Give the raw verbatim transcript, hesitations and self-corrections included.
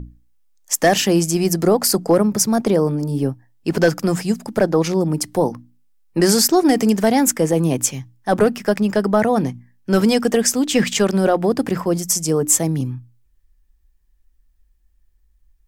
Старшая из девиц Брок с укором посмотрела на неё и, подоткнув юбку, продолжила мыть пол. Безусловно, это не дворянское занятие, а Броки как-никак бароны, но в некоторых случаях чёрную работу приходится делать самим.